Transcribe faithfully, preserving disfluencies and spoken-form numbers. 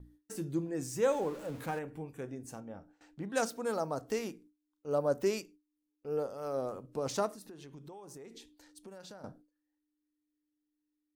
Este Dumnezeul în care îmi pun credința mea. Biblia spune la Matei, la Matei la, uh, șaptesprezece cu douăzeci, spune așa: